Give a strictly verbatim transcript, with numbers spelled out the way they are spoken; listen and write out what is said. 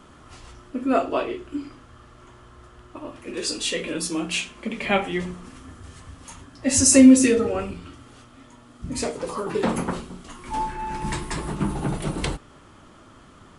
Look at that light. Oh, it isn't shaking as much. Get a cat view. It's the same as the other one, except for the carpet.